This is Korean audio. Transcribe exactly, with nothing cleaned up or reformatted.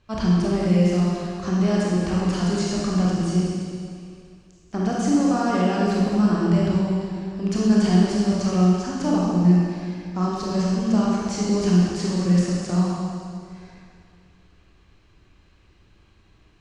단점에 대해서 관대하지 못하고 자주 지적한다든지, 남자친구가 연락이 조금만 안 돼도 엄청난 잘못인 것처럼 상처받고는 마음속에서 혼자 붙이고 장구치고 그랬었죠.